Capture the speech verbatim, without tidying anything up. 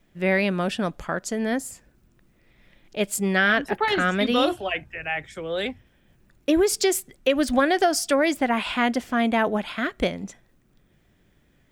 very emotional parts in this. It's not a comedy. You both liked it, actually. It was just, it was one of those stories that I had to find out what happened.